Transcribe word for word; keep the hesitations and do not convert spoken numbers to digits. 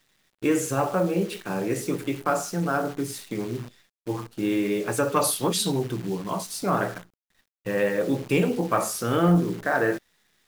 Exatamente, cara. E assim, eu fiquei fascinado com esse filme, porque as atuações são muito boas. Nossa senhora, cara. É, o tempo passando, cara.